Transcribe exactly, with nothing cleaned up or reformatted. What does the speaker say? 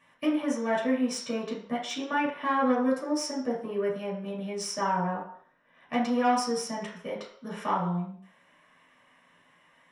In his letter he stated that she might have a little sympathy with him in his sorrow, and he also sent with it the following.